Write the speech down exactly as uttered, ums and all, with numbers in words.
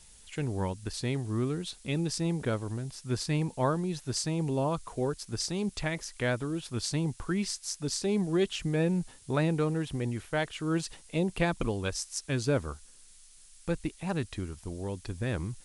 Western world, the same rulers and the same governments, the same armies, the same law courts, the same tax gatherers, the same priests, the same rich men, landowners, manufacturers, and capitalists as ever. But the attitude of the world to them